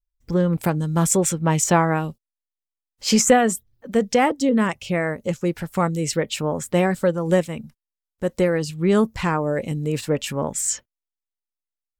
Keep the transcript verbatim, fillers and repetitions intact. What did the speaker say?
bloomed from the muscles of my sorrow. She says, the dead do not care if we perform these rituals. They are for the living, but there is real power in these rituals.